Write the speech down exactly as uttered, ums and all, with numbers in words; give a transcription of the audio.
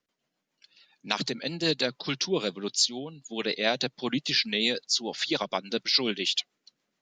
Nach dem Ende der Kulturrevolution wurde er der politischen Nähe zur Viererbande beschuldigt.